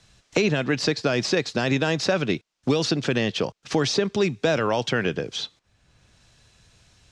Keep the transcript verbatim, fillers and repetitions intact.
eight hundred, six nine six, nine nine seven zero. Wilson Financial, for simply better alternatives.